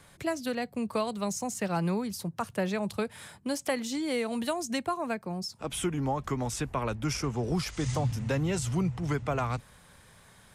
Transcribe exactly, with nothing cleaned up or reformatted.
Place de la Concorde, Vincent Serrano. Ils sont partagés entre nostalgie et ambiance départ en vacances. Absolument, à commencer par la deux chevaux rouge pétante d'Agnès. Vous ne pouvez pas la rater.